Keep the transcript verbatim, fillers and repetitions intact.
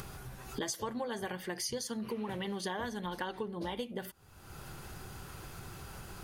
Les fórmules de reflexió són comunament usades en el càlcul numèric de